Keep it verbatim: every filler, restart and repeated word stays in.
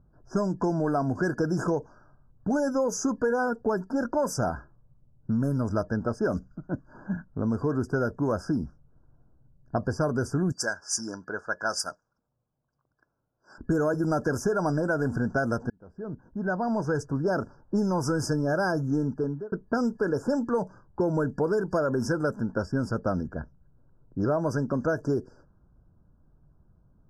Son como la mujer que dijo, puedo superar cualquier cosa, menos la tentación. A lo mejor usted actúa así. A pesar de su lucha, siempre fracasa. Pero hay una tercera manera de enfrentar la tentación, y la vamos a estudiar, y nos enseñará y entender tanto el ejemplo como el poder para vencer la tentación satánica. Y vamos a encontrar que